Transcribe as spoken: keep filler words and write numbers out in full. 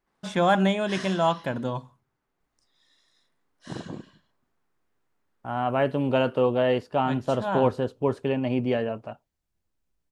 Sure नहीं हो लेकिन लॉक कर दो। हाँ भाई तुम गलत हो गए, इसका आंसर अच्छा। स्पोर्ट्स है, स्पोर्ट्स के लिए नहीं दिया जाता।